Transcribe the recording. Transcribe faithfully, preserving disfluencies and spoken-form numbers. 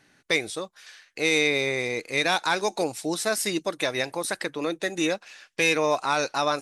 suspenso. Eh, era algo confusa, sí, porque habían cosas que tú no entendías, pero al avanzar